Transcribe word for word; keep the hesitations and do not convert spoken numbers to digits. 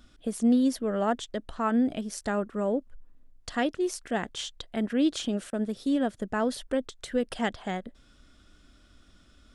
His knees were lodged upon a stout rope, tightly stretched and reaching from the heel of the bowsprit to a cathead.